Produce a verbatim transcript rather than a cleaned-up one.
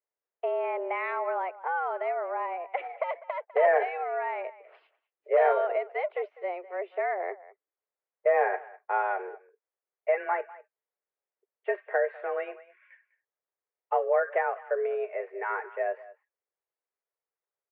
And now we're like, oh, they were right. Yeah. They were right. Yeah. So it's interesting for sure. Yeah. Um, and like, just personally, a workout for me is not just